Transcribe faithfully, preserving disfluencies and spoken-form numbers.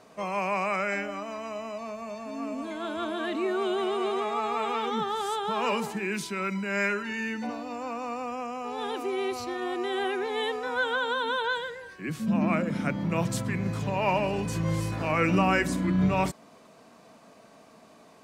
I am that you are a visionary man, a visionary man. If I had not been called, our lives would not